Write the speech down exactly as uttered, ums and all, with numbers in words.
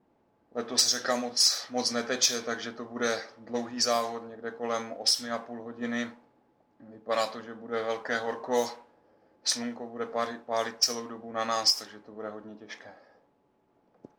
Letos řeka moc, moc neteče, takže to bude dlouhý závod, někde kolem osmi a půl hodiny. Vypadá to, že bude velké horko, slunko bude pálit celou dobu na nás, takže to bude hodně těžké.